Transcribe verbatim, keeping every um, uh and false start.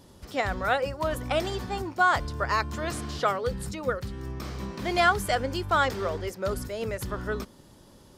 camera, it was anything but for actress Charlotte Stewart. The now seventy-five-year-old is most famous for her